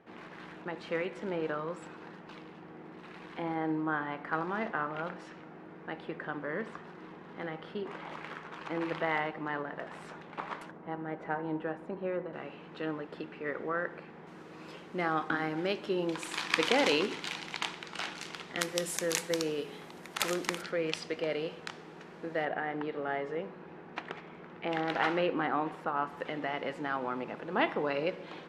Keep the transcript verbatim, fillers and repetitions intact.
my cherry tomatoes, and my calamari olives, my cucumbers, and I keep in the bag my lettuce. I have my Italian dressing here that I generally keep here at work. Now I'm making spaghetti, and this is the gluten-free spaghetti that I'm utilizing. And I made my own sauce, and that is now warming up in the microwave.